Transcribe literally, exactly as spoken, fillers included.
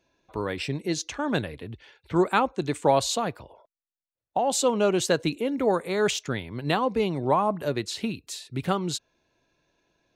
operation is terminated throughout the defrost cycle. Also notice that the indoor air stream, now being robbed of its heat, becomes